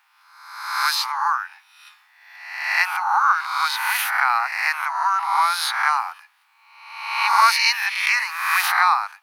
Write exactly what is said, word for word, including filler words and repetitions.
was the Word, and the Word was with God, and the Word was God. He was in the beginning with God.